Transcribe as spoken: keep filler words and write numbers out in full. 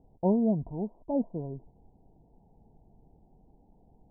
Oriental Spicery.